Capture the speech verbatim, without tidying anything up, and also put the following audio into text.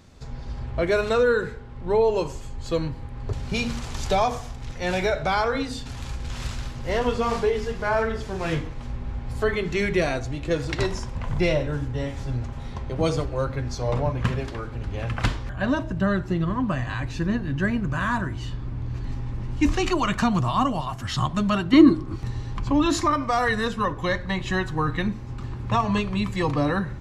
I got another roll of some heat stuff, and I got batteries. Amazon basic batteries for my friggin' doodads because it's dead or dicks and it wasn't working, so I wanted to get it working again. I left the darn thing on by accident and it drained the batteries. You'd think it would have come with auto off or something, but it didn't. So we'll just slap the battery in this real quick, make sure it's working. That will make me feel better.